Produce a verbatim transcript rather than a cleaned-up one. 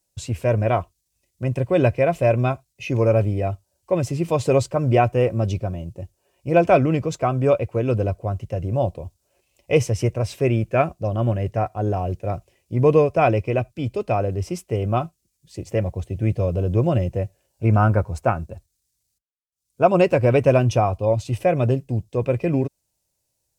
si fermerà, mentre quella che era ferma scivolerà via, come se si fossero scambiate magicamente. In realtà l'unico scambio è quello della quantità di moto. Essa si è trasferita da una moneta all'altra, in modo tale che la P totale del sistema, sistema costituito dalle due monete, rimanga costante. La moneta che avete lanciato si ferma del tutto perché l'U R